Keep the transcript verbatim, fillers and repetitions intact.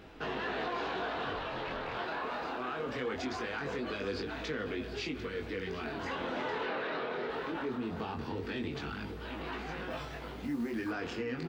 I don't care what you say. I think that is a terribly cheap way of getting lines. You give me Bob Hope anytime. You really like him?